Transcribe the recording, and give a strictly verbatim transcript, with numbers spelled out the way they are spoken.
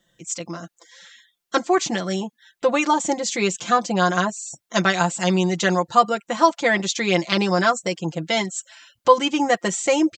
stigma. Unfortunately, the weight loss industry is counting on us, and by us I mean the general public, the healthcare industry, and anyone else they can convince, believing that the same